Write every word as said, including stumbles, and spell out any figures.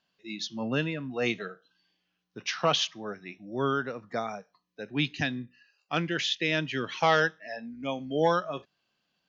these millennium later, the trustworthy Word of God, that we can understand your heart and know more of